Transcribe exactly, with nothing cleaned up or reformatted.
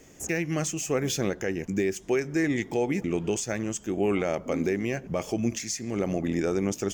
que hay más usuarios en la calle. Después del COVID, los dos años que hubo la pandemia, bajó muchísimo la movilidad de nuestras